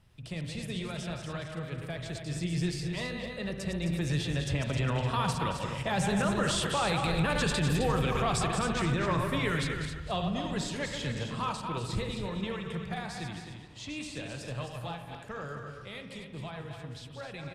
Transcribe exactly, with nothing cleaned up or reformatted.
Kim, she's the U S F Director of Infectious Diseases and an attending physician at Tampa General Hospital. As the numbers spike, not just in Florida, but across the country, there are fears of new restrictions at hospitals hitting or nearing capacity. She says to help flatten the curve and keep the virus from spreading,